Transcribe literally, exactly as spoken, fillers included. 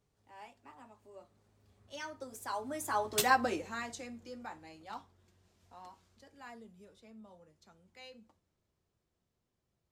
Đấy, bác nào mặc vừa. Eo từ sáu mươi sáu tối đa bảy mươi hai cho em tiêm bản này nhá. Đó, chất lai liền hiệu cho em màu này, trắng kem.